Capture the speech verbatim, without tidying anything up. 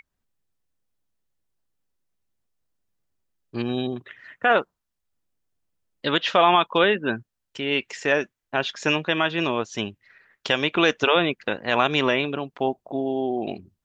Hum, cara, eu vou te falar uma coisa que, que você acho que você nunca imaginou, assim, que a microeletrônica, ela me lembra um pouco.